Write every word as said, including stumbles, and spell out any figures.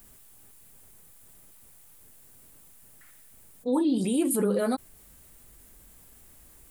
O livro, eu não